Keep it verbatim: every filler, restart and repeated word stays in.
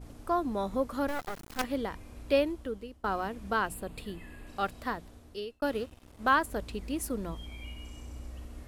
ଏକ ମହୋଘର ଅର୍ଥ ହେଲା ଟେନ୍ ଟୁ ଦି ପାୱାର ବାଷଠି ଅର୍ଥାତ୍ ଏକରେ ବାଷଠିଟି ଶୂନ।